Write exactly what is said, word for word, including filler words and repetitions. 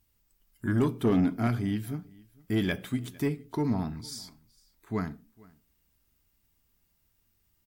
L'automne arrive et la tweetée commence. Point.